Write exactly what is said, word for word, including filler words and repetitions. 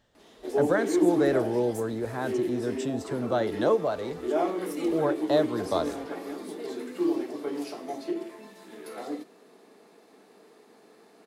At Brent School, they had a rule where you had to either choose to invite nobody or everybody.